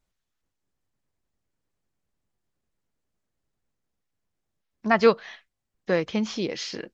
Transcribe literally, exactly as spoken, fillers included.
那就对天气也是。